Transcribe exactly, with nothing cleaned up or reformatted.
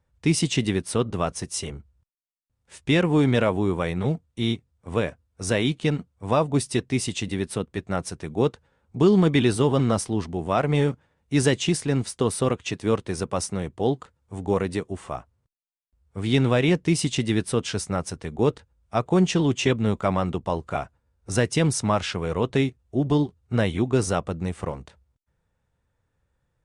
тысяча девятьсот двадцать семь. В Первую мировую войну И. В. Заикин в августе тысяча девятьсот пятнадцатый год был мобилизован на службу в армию и зачислен в сто сорок четвёртый запасной полк в городе Уфа. В январе тысяча девятьсот шестнадцатый год окончил учебную команду полка, затем с маршевой ротой убыл на Юго-Западный фронт.